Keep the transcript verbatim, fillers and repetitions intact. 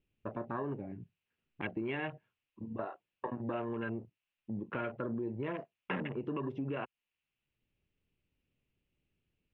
berapa tahun kan. Artinya pembangunan karakter build-nya itu bagus juga.